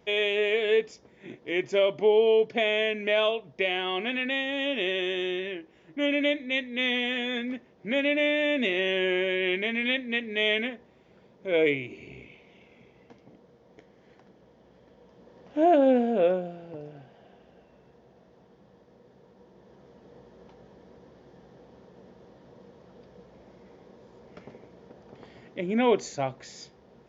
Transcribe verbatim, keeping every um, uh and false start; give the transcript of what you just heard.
It's a bullpen meltdown. And you know what sucks?